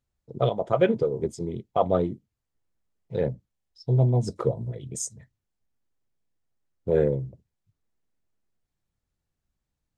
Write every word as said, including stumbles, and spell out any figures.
だからまあ食べると別に甘い、ええ、そんなまずくはないですね。ええ、